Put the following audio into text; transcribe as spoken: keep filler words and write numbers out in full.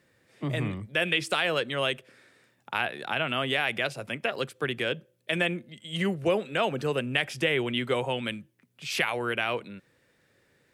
Mm-hmm. And then they style it and you're like, I, I don't know. Yeah, I guess I think that looks pretty good. And then you won't know until the next day when you go home and shower it out. And